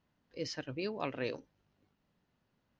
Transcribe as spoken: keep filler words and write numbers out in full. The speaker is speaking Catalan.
Ésser viu al riu.